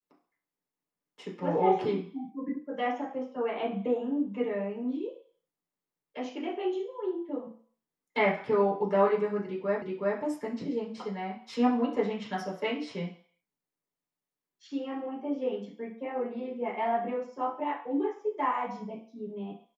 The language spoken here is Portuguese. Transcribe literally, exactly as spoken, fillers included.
Tipo, Você ou acha que que o público dessa pessoa é bem grande? Acho que depende muito. É, porque o o da Olivia Rodrigo é Rodrigo é bastante gente, né. Tinha muita gente na sua frente? Tinha muita gente, porque a Olivia, ela abriu só pra uma cidade daqui, né.